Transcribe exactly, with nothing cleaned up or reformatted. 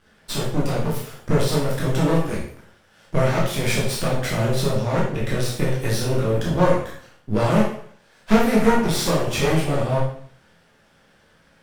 certain type of person I've come to work with. Perhaps you should stop trying so hard because it isn't going to work. Why? Have you heard the song Change My Heart?